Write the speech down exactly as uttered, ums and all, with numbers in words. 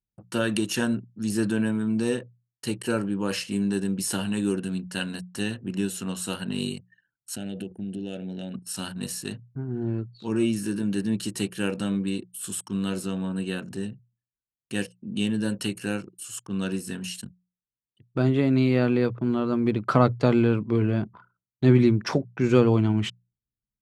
Hatta geçen vize dönemimde tekrar bir başlayayım dedim. Bir sahne gördüm internette. Biliyorsun o sahneyi. Sana dokundular mı lan sahnesi. Evet. Orayı izledim. Dedim ki tekrardan bir Suskunlar zamanı geldi. Ger yeniden tekrar Suskunları izlemiştim. Bence en iyi yerli yapımlardan biri. Karakterler böyle ne bileyim çok güzel oynamış.